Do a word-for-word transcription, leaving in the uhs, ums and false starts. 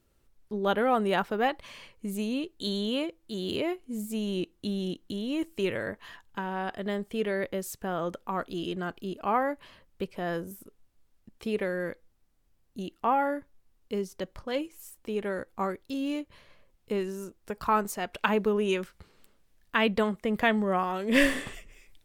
letter on the alphabet, Z E E Z E E, theater. Uh, and then theater is spelled R E, not E R, because theater E R is the place, theater R E is the concept, I believe. I don't think I'm wrong.